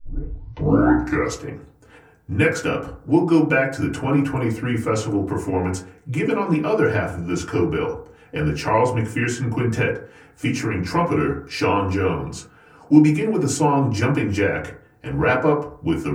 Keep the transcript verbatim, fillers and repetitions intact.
Broadcasting. Next up, we'll go back to the twenty twenty-three festival performance given on the other half of this co-bill, and the Charles McPherson Quintet, featuring trumpeter Sean Jones. We'll begin with the song Jumping Jack, and wrap up with the